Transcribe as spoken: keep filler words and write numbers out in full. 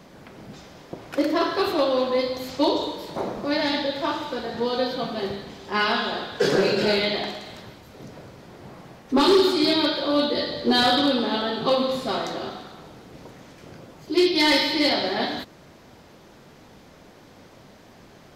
Jeg takker for å bli spurt, og jeg betrakter det både som en ære og en glede. Mange sier at Odd Nerdrum er en outsider. Slik jeg ser det,